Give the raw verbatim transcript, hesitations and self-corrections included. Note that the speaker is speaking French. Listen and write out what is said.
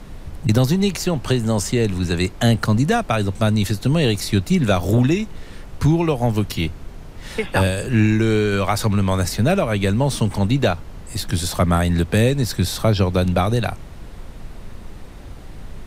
Et dans une élection présidentielle, vous avez un candidat, par exemple, manifestement, Éric Ciotti, il va rouler pour Laurent Wauquiez. Euh, le Rassemblement national aura également son candidat. Est-ce que ce sera Marine Le Pen? Est-ce que ce sera Jordan Bardella?